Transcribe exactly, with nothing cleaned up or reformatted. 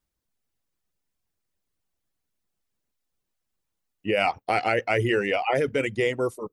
Yeah, I I I hear you. I have been a gamer for